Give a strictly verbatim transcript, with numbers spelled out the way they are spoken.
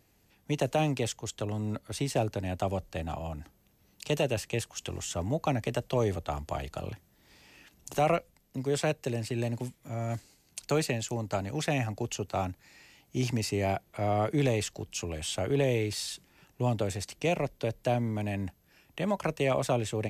Mitä tämän keskustelun sisältönä ja tavoitteena on? Ketä tässä keskustelussa on mukana, ketä toivotaan paikalle? Tar- niin kuin jos ajattelen silleen, niin kuin, ä, toiseen suuntaan, niin useinhan kutsutaan ihmisiä ä, yleiskutsulle, jossa on yleisluontoisesti kerrottu, että tämmöinen demokratia- ja osallisuuden